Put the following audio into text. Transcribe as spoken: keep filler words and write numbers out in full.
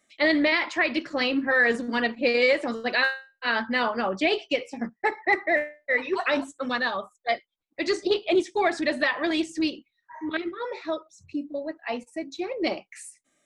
And then Matt tried to claim her as one of his. I was like, uh, no, no, Jake gets her. You find someone else. But it just, he, and he's four, so he does that really sweet, my mom helps people with Isagenix.